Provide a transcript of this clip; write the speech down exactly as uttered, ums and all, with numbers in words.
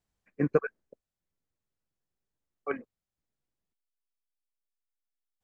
انت بتقول لي.